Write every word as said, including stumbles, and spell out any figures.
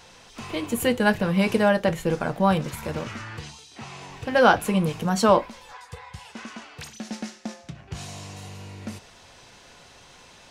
ペンチついてなくても平気で割れたりするから怖いんですけど。それでは次に行きましょう。